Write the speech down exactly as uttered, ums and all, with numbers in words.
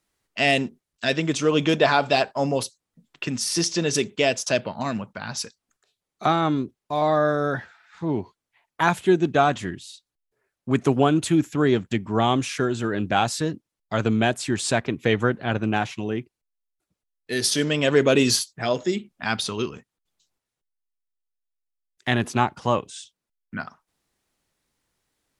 And I think it's really good to have that almost consistent as it gets type of arm with Bassitt. Um, are whew, after the Dodgers with the one, two, three of DeGrom, Scherzer, and Bassitt, are the Mets your second favorite out of the National League? Assuming everybody's healthy, absolutely. And it's not close. No.